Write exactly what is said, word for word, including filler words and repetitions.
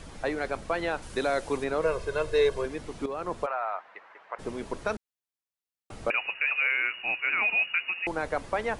hay una campaña de la Coordinadora Nacional de Movimientos Ciudadanos para, que es parte muy importante, para una campaña